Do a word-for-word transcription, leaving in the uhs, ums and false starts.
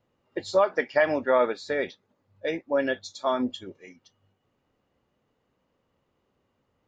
It's like the camel driver said, eat when it's time to eat.